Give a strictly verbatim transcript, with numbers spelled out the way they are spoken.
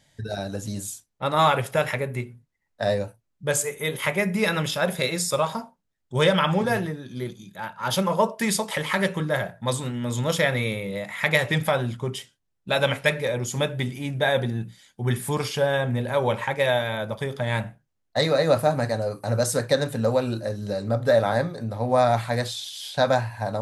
كده لذيذ. انا اه عرفتها الحاجات دي. ايوه. بس الحاجات دي انا مش عارف هي ايه الصراحه. وهي معموله مم. لل... لل... عشان اغطي سطح الحاجه كلها. ما أظن- ما اظنش يعني حاجه هتنفع للكوتش. لا ده محتاج رسومات بالايد بقى بال... وبالفرشه من الاول، حاجه دقيقه يعني. ايوه ايوه فاهمك. انا انا بس بتكلم في اللي هو ال- ال- المبدأ العام ان هو حاجه شبه